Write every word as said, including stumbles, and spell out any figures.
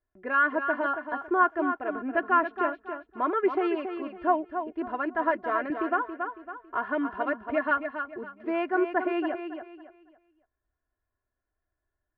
ग्राहकः अस्माकं प्रबन्धकाश्च मम विषये क्रुद्धौ इति भवन्तः जानन्ति वा? अहं भवद्भ्यः उद्वेगं सहेय